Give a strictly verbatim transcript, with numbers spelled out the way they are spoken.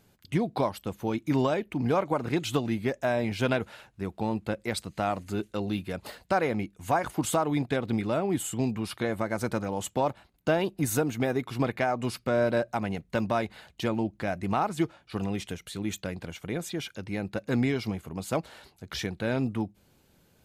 Diogo Costa foi eleito o melhor guarda-redes da Liga em janeiro. Deu conta esta tarde a Liga. Taremi vai reforçar o Inter de Milão e, segundo escreve a Gazzetta dello Sport, tem exames médicos marcados para amanhã. Também Gianluca Di Marzio, jornalista especialista em transferências, adianta a mesma informação, acrescentando